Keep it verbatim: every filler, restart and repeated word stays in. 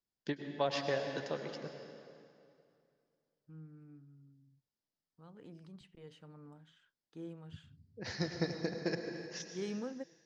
Bir başka yerde tabii ki de. Hmm. Vallahi ilginç bir yaşamın var. Gamer. Gamer ve